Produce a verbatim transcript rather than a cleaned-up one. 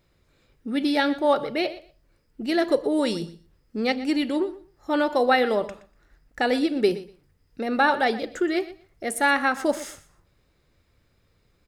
wiɗiyankooɓe ɓe gila ko ɓooyi ñaggiri ɗum hono ko wayloto kala yimɓe ɓe mbawɗa ƴettude e saha fof